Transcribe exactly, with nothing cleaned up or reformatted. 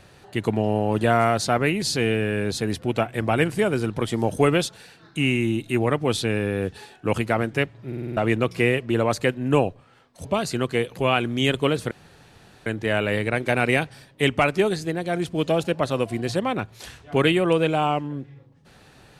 que como ya sabéis eh, se disputa en Valencia desde el próximo jueves y, y bueno, pues eh, lógicamente sabiendo que Bilbao Basket no juega, sino que juega el miércoles frente a la Gran Canaria, el partido que se tenía que haber disputado este pasado fin de semana. Por ello lo de la